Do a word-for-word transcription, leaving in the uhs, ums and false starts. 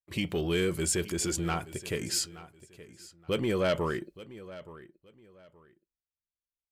people live as if this is not the case. Let me elaborate. Let me elaborate. Let me elaborate.